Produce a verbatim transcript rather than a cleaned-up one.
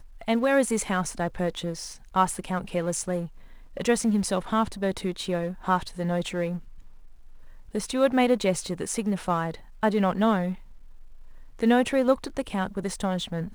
"And where is this house that I purchase?" asked the Count carelessly, addressing himself half to Bertuccio, half to the notary. The steward made a gesture that signified, "I do not know." The notary looked at the Count with astonishment.